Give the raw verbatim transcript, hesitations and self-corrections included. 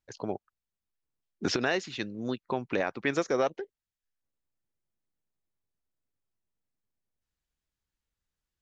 Es como, es una decisión muy compleja. ¿Tú piensas casarte?